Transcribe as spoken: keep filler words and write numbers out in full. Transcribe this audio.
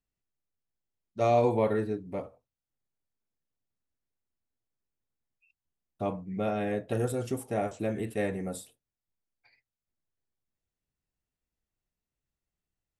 ده اوفر ريتد بقى. طب ما انت مثلا شفت افلام ايه تاني مثلا؟